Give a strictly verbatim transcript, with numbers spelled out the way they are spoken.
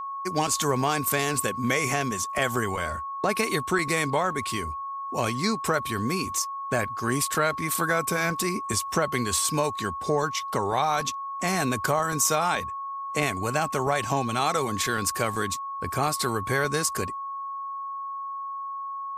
It wants to remind fans that mayhem is everywhere, like at your pregame barbecue. While you prep your meats, that grease trap you forgot to empty is prepping to smoke your porch, garage, and the car inside. And without the right home and auto insurance coverage, the cost to repair this could